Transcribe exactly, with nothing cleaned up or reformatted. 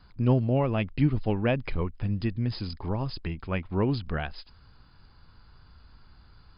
no more like beautiful Redcoat than did Missus Grosbeak like Rosebreast.